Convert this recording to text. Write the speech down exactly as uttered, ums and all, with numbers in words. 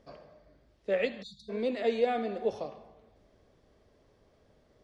فعدة من أيام أخر.